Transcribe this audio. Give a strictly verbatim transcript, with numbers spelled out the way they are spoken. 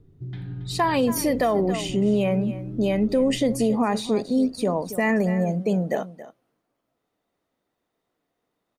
上一次的五十年年都市计划是一九三零年定的。